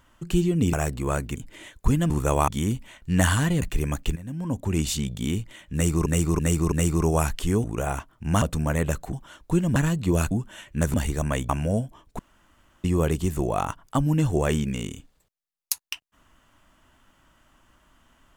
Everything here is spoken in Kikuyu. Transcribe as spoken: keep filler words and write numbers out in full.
Kirio ni rangi wa ngiri kwina thutha wangi na haria kirima kinene muno kuri icingi na iguru na iguru na iguru na iguru wakio ura matu marenda ku kwina marangi waku na mahiga maigamo riũa rĩgĩthũa amune hwainĩ.